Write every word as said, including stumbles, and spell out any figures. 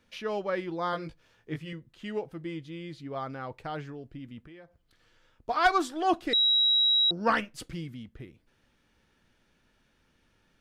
sure where you land. If you queue up for B Gs, you are now casual PvPer. But I was looking at ranked PvP.